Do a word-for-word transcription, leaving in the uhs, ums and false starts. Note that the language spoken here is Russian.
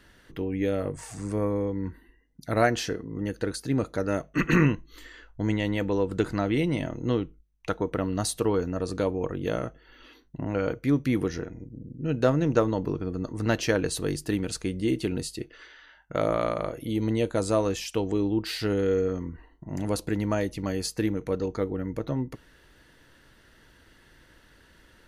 То я в... раньше в некоторых стримах, когда у меня не было вдохновения, ну, такой прям настроя на разговор, я э, пил пиво же. Ну, давным-давно было, когда в начале своей стримерской деятельности. Э, и мне казалось, что вы лучше воспринимаете мои стримы под алкоголем. Потом...